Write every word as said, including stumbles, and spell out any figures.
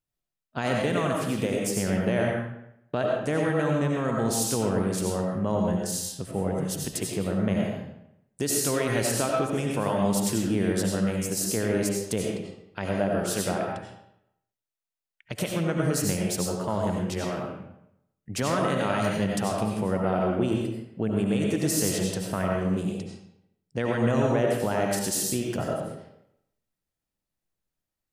I had been on a few dates here and there, but there were no memorable stories or moments before this particular man. This story has stuck with me for almost two years and remains the scariest date I have ever survived. I can't remember his name, so we'll call him John. John and I had been talking for about a week when we made the decision to finally meet. There were no red flags to speak of.